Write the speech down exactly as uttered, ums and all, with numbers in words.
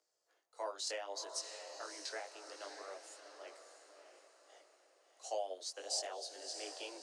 car sales, it's, are you tracking the number of, like, calls that a salesman is making?